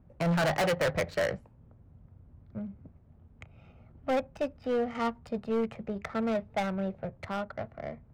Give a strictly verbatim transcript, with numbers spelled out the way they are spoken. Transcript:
and how to edit their pictures. What did you have to do to become a family photographer?